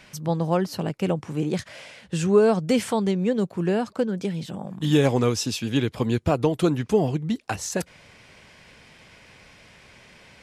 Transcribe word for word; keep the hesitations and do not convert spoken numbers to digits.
Banderole sur laquelle on pouvait lire « Joueurs, défendez mieux nos couleurs que nos dirigeants ». Hier, on a aussi suivi les premiers pas d'Antoine Dupont en rugby à sept.